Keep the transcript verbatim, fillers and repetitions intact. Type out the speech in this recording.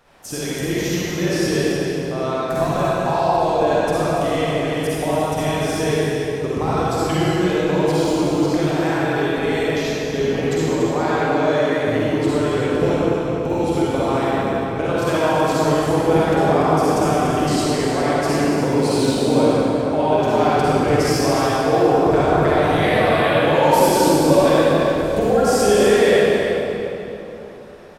So in case you missed it, uh, coming off of that tough game against Montana State, the Pilots knew that Moses was going to have an advantage. They went to him right away, and he was ready to put Bozeman behind him. But upstairs on the story, fullback around the time, he swung right to Moses Wood on the drive to the baseline over Pepper. And Moses Wood forced it in.